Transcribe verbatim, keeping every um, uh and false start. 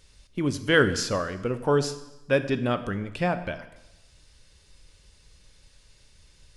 He was very sorry, but of course, that did not bring the cat back.